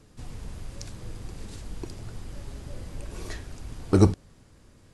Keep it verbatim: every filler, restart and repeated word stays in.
Like a